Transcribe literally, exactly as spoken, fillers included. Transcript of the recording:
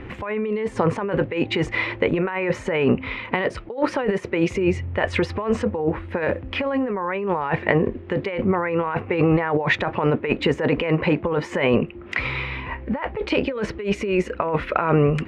foaminess on some of the beaches that you may have seen. And it's also the species that's responsible for killing the marine life, and the dead marine life being now washed up on the beaches that again people have seen. That particular species of um,